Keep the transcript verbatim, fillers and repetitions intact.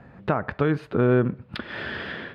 Tak, to jest... Yy...